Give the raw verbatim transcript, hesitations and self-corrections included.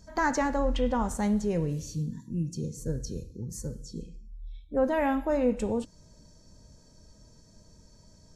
大家都知道三界为心，欲界、色界、无色界。有的人会着